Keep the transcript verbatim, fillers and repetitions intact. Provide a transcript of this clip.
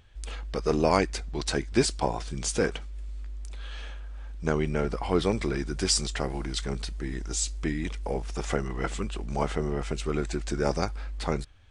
but the light will take this path instead. Now we know that horizontally the distance travelled is going to be the speed of the frame of reference, or my frame of reference relative to the other, times